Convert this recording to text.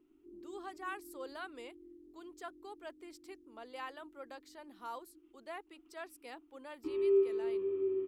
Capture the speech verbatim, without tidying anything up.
दू हजार सोलह मे कुंचक्को प्रतिष्ठित मलयालम प्रोडक्शन हाउस उदय पिक्चर्सकेँ पुनर्जीवित कयलनि।